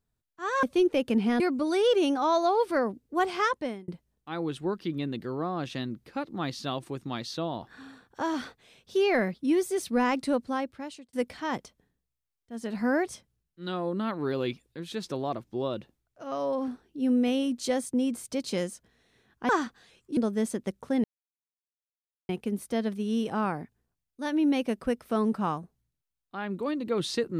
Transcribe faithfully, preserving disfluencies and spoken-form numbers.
Ah, I think they can handle. You're bleeding all over. What happened? I was working in the garage and cut myself with my saw. Ah, uh, here, use this rag to apply pressure to the cut. Does it hurt? No, not really. There's just a lot of blood. Oh, you may just need stitches. I ah, handle this at the clinic instead of the E R. Let me make a quick phone call. I'm going to go sit in the